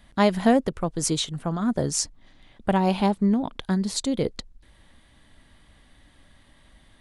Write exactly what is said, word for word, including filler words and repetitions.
I have heard the proposition from others, but I have not understood it.